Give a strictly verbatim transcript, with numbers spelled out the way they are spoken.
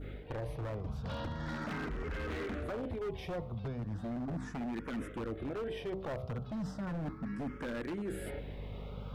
прославился. Зовут его Чак Берри, знаменитый американский рок-н-ролльщик, автор песен, гитарист.